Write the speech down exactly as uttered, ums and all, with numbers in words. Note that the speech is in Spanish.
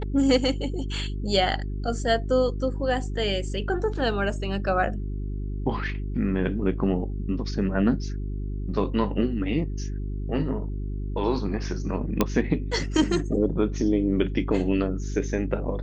Ya, o sea, tú, tú jugaste ese. ¿Y cuánto te demoraste en acabar? Uy, me demoré como dos semanas, do- no, un mes, uno o dos meses, no, no sé. La verdad sí le invertí como unas sesenta horas.